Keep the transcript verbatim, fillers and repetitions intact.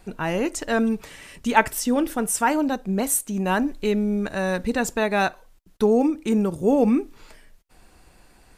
alt. Ähm, die Aktion von zweihundert Messdienern im äh, Petersberger Dom in Rom